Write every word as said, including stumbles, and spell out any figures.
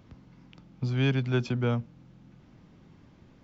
звери для тебя